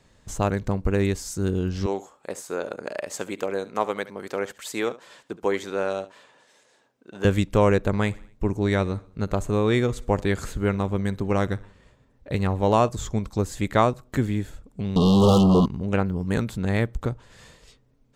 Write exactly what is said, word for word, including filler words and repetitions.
Passar então para esse jogo, essa, essa vitória, novamente uma vitória expressiva, depois da, da vitória também por goleada na Taça da Liga. O Sporting a receber novamente o Braga em Alvalade, o segundo classificado, que vive um, um grande momento na época.